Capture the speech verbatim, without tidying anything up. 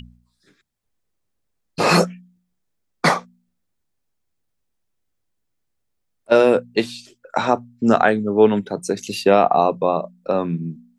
Äh, ich habe eine eigene Wohnung tatsächlich, ja, aber ähm,